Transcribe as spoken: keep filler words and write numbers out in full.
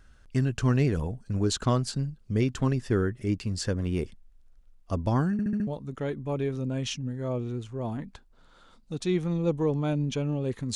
In a tornado in Wisconsin, May twenty-third, eighteen seventy-eight, a barn... What the great body of the nation regarded as right, that even liberal men generally considered